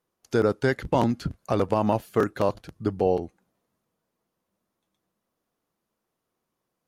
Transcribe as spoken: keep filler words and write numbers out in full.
After a tech punt, Alabama fair-caught the ball.